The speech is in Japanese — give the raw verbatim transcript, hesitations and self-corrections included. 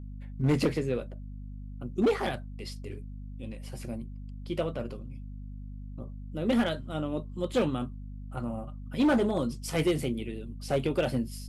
めちゃくちゃ強かった。あの梅原って知ってるよね、さすがに。聞いたことあると思うね。梅原、あの、も、もちろん、まあ、あの、今でも最前線にいる最強クラスに